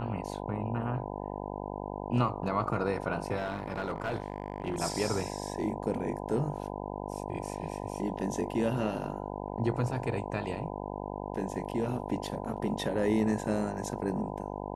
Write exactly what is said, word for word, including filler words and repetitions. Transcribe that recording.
Me suena... No, ya me acordé, Francia era local y la pierde. Sí, correcto. Sí, sí, sí, sí. Y pensé que ibas a... Yo pensaba que era Italia, ¿eh? Pensé que ibas a pinchar, a pinchar ahí en esa, en esa pregunta.